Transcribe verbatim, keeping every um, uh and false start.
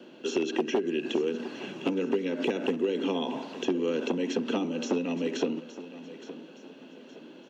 has contributed to it. I'm going to bring up Captain Greg Hall to uh, to make some comments, and then I'll make some.